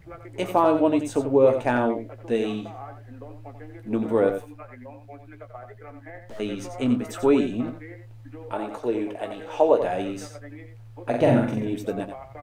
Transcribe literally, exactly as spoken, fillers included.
if I wanted to work out the number of these in between and include any holidays, again I can use the net